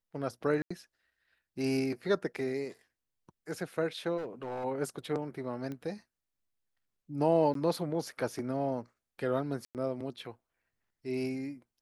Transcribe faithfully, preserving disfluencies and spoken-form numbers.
unas playlists. Y fíjate que ese First Show lo he escuchado últimamente. No, no su música, sino que lo han mencionado mucho. Y